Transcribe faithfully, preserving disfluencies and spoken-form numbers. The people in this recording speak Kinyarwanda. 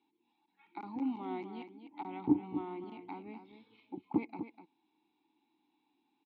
ahumanye arahumanye abe ukwe ateye